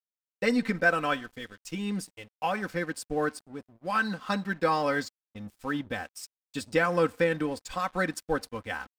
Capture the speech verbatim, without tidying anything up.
Then you can bet on all your favorite teams in all your favorite sports with one hundred dollars in free bets. Just download FanDuel's top-rated sportsbook app.